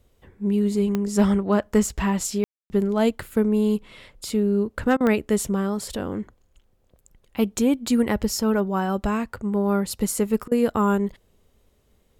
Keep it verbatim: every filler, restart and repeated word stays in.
musings on what this past year has been like for me to commemorate this milestone. I did do an episode a while back, more specifically on